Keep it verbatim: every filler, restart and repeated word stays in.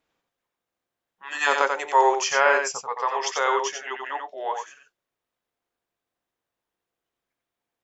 У меня так не получается, потому что я очень люблю кофе.